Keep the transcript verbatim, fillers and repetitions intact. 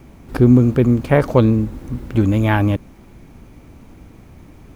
คือมึงเป็นแค่คนอยู่ในงานเนี่ย